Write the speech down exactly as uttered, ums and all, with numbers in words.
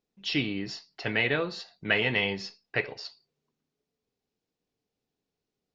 cheese, tomatoes, mayonnaise, pickles